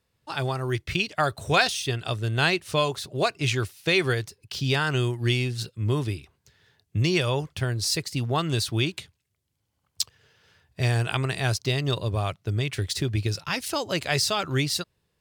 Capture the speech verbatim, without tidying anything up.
I want to repeat our question of the night, folks. What is your favorite Keanu Reeves movie? Neo turns sixty-one this week. And I'm going to ask Daniel about The Matrix, too, because I felt like I saw it recently.